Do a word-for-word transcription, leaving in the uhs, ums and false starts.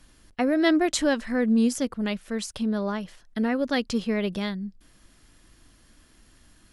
I remember to have heard music when I first came to life, and I would like to hear it again.